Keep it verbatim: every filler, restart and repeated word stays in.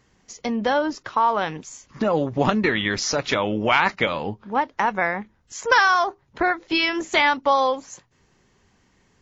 in those columns. No wonder you're such a wacko. Whatever. Smell! Perfume samples!